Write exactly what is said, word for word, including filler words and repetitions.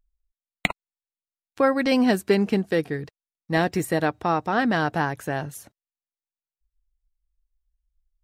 Forwarding has been configured. Now to set up Pop I M A P access.